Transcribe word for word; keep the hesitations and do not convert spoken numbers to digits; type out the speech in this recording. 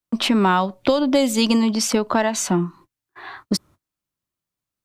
mal todo desígnio de seu coração.